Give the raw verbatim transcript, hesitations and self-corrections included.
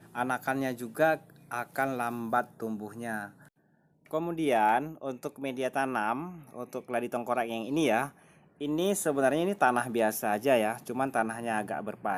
anakannya juga akan lambat tumbuhnya. Kemudian untuk media tanam untuk keladi tengkorak yang ini ya, ini sebenarnya ini tanah biasa aja ya, cuman tanahnya agak berpasir.